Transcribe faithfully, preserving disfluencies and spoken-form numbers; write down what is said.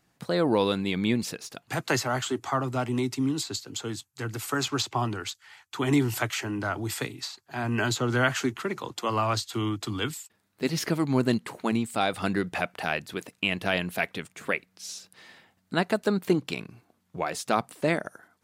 play a role in the immune system. Peptides are actually part of that innate immune system. So it's, they're the first responders to any infection that we face. And, and so they're actually critical to allow us to, to live. They discovered more than twenty-five hundred peptides with anti-infective traits. And that got them thinking, why stop there?